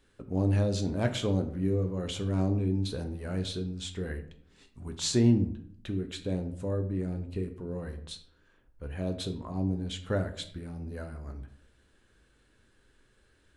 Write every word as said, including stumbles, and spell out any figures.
One has an excellent view of our surroundings and the ice in the strait, which seemed to extend far beyond Cape Royds, but had some ominous cracks beyond the island.